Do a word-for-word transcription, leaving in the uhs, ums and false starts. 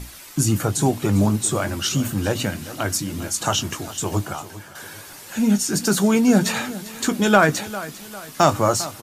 Sie verzog den Mund zu einem schiefen Lächeln, als sie ihm das Taschentuch zurückgab. »Jetzt ist es ruiniert. Tut mir leid.« »Ach was.